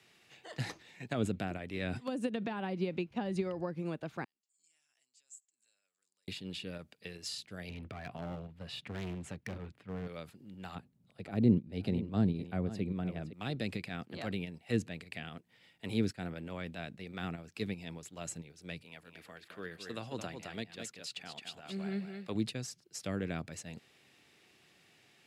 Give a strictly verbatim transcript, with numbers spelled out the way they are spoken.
That was a bad idea. Was it a bad idea because you were working with a friend? Yeah, and just the relationship is strained by all the strains that go through of not, like, I didn't make any money. I was taking money out of my bank account and yeah. putting in his bank account. And he was kind of annoyed that the amount I was giving him was less than he was making ever before his career. So the whole dynamic just gets challenged that way. But we just started out by saying,